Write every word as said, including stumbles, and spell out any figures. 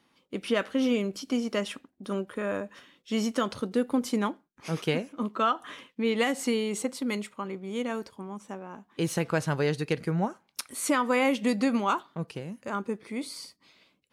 Et puis après, j'ai eu une petite hésitation. Donc, euh, j'hésite entre deux continents. Ok. Encore. Mais là, c'est cette semaine, je prends les billets. Là, autrement, ça va. Et c'est quoi? C'est un voyage de quelques mois? C'est un voyage de deux mois. Ok. Un peu plus.